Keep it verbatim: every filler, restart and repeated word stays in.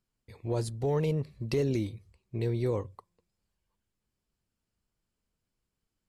was born in Delhi, New York.